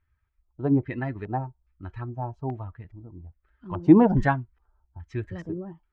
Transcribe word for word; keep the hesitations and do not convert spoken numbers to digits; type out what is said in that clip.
doanh nghiệp hiện nay của Việt Nam là tham gia sâu vào hệ thống giáo dục nghề nghiệp, còn chín mươi phần trăm là chưa thực sự